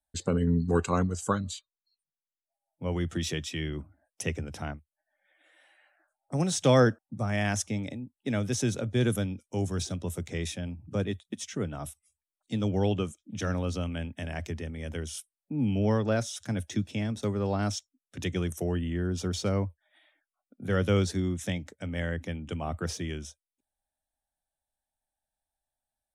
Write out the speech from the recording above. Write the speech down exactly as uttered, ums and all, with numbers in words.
spending more time with friends. Well, we appreciate you taking the time. I want to start by asking, and you know, this is a bit of an oversimplification, but it, it's true enough. In the world of journalism and, and academia, there's more or less kind of two camps over the last, particularly four years or so. There are those who think American democracy is